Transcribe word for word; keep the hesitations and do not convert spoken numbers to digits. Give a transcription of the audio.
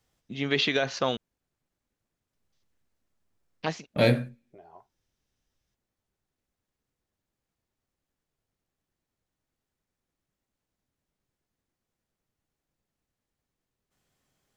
de investigação. Assim, É. Now.